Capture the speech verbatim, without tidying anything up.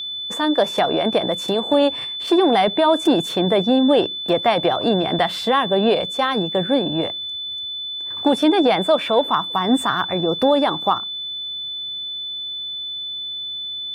三个小圆点的秦徽是用来标记秦的音位，也代表一年的十二个月加一个闰月。古琴的演奏手法繁杂而又多样化。